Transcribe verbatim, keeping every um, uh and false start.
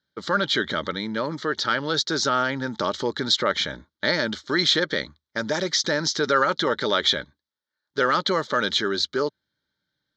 the furniture company known for timeless design and thoughtful construction, and free shipping, and that extends to their outdoor collection. Their outdoor furniture is built